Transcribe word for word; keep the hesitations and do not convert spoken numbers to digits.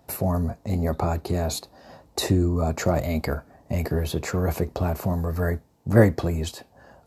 platform in your podcast to uh, try Anchor. Anchor is a terrific platform. We're very, very pleased